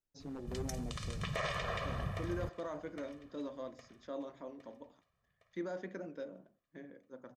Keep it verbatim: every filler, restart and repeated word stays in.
المجبرين على المكسب. كل دي افكار على فكره ممتازه خالص، ان شاء الله نحاول نطبقها. في بقى فكره انت آه، ذكرتها